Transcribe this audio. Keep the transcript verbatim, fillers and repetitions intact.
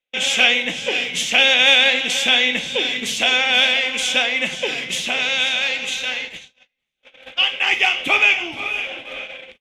Hüseyin, Hüseyin, Hüseyin, Hüseyin, Hüseyin, Hüseyin, Hüseyin. Anne gel tövbe bu.